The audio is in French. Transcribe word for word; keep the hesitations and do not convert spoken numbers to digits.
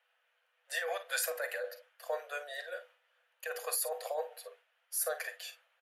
dix route de Saint-Agathe, trente-deux mille quatre cent trente Saint-Cricq